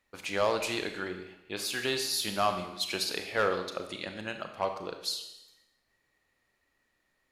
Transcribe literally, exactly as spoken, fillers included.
of geology agree. Yesterday's tsunami was just a herald of the imminent apocalypse.